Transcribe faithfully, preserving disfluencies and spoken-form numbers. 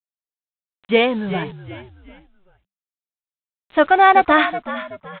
ジェームワン。そこのあなた、